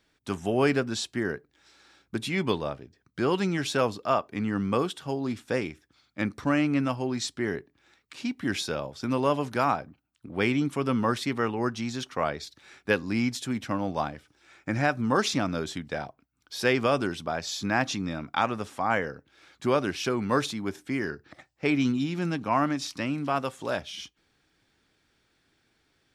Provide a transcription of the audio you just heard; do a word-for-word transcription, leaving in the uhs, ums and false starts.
devoid of the Spirit. But you, beloved, building yourselves up in your most holy faith and praying in the Holy Spirit, keep yourselves in the love of God, waiting for the mercy of our Lord Jesus Christ that leads to eternal life. And have mercy on those who doubt. Save others by snatching them out of the fire. To others show mercy with fear, hating even the garment stained by the flesh.